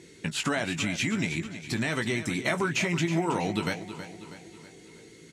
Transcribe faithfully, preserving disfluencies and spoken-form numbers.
and strategies you need to navigate the ever-changing world of it.